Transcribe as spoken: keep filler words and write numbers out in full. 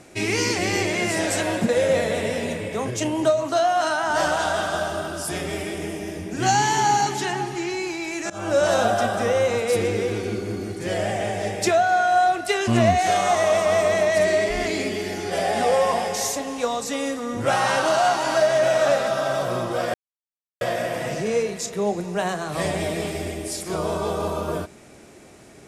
Is in pain. Don't you know love's in love's in need of love today. Don't today. Yours and yours in right away. Hey, it's going round.